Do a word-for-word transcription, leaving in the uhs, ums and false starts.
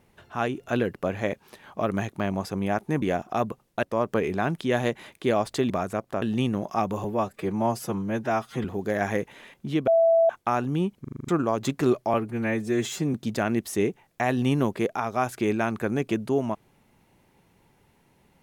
High alert पर है और महकमा मौसमियात ने भी अब तौर पर ऐलान किया है कि ऑस्ट्रेलिया बाज़ाब्ता एल नीनो आब हवा के मौसम में दाखिल हो गया है। ये आलमी मेट्रोलॉजिकल ऑर्गेनाइजेशन की जानिब से एल नीनो के आगाज़ के ऐलान करने के दो माह